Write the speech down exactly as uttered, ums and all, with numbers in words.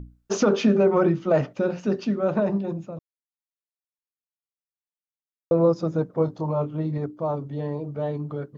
Adesso ci devo riflettere se ci guadagno in salario. Non lo so se poi tu arrivi e poi vengo e